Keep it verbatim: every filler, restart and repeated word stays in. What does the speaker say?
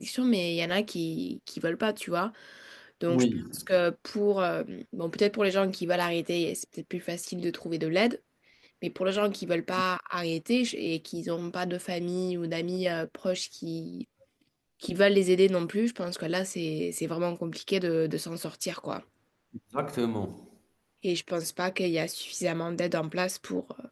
sûr, mais il y en a qui qui veulent pas, tu vois? Donc je Oui, pense que pour, hem, bon peut-être pour les gens qui veulent arrêter, c'est peut-être plus facile de trouver de l'aide, mais pour les gens qui veulent pas arrêter ch et qui ont pas de famille ou d'amis, heu, proches qui qui veulent les aider non plus, je pense que là, c'est c'est vraiment compliqué de de s'en sortir, quoi. exactement. Et je pense pas qu'il y a suffisamment d'aide en place pour,